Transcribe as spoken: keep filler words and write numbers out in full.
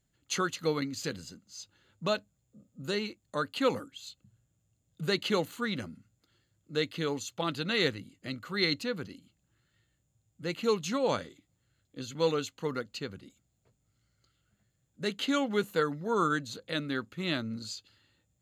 church-going citizens, but they are killers. They kill freedom. They kill spontaneity and creativity. They kill joy as well as productivity. They kill with their words and their pens